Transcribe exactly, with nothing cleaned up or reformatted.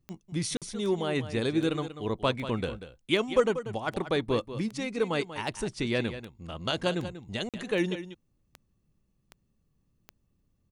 വിശ്വസനീയവുമായ ജലവിതരണം ഉറപ്പാക്കിക്കൊണ്ട് embedded water pipe വിജയകരമായി access ചെയ്യാനും നന്നാക്കാനും ഞങ്ങൾക്ക് കഴിഞ്ഞു.